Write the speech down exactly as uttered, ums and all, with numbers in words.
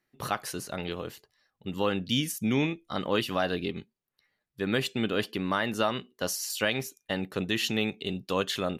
Praxis angehäuft und wollen dies nun an euch weitergeben. Wir möchten mit euch gemeinsam das Strength and Conditioning in Deutschland